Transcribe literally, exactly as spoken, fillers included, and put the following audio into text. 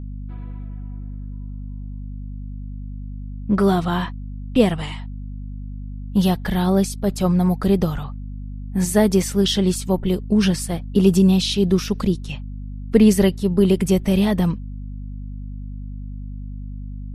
Глава первая. Я кралась по темному коридору. Сзади слышались вопли ужаса и леденящие душу крики. Призраки были где-то рядом.